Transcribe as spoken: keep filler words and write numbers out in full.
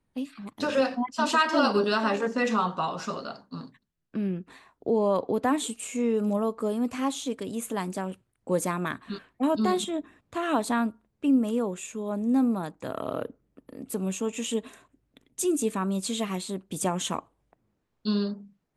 哎，还就是像沙特，我觉得还是非常保守的。嗯嗯，我我当时去摩洛哥，因为它是一个伊斯兰教国家嘛，嗯然后但嗯是它好像并没有说那么的，呃怎么说，就是竞技方面其实还是比较少。嗯。